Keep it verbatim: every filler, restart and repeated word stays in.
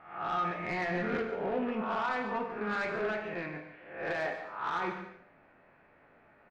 Um, and there's only five books in my collection that I